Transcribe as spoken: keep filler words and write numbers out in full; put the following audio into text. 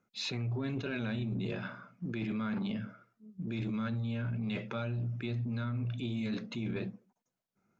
Se encuentra en la India, Birmania, Birmania, Nepal, Vietnam y el Tíbet.